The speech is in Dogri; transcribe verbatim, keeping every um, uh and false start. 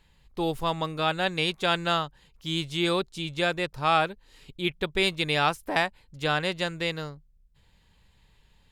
तोह्फा मंगाना नेईं चाह्न्नां की जे ओह् चीजा दे थाह्‌र इट्ट भेजने आस्तै जाने जंदे न।